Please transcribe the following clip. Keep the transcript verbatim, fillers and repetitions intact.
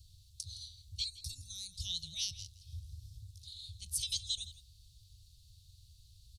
Then King Lion called the rabbit. The timid little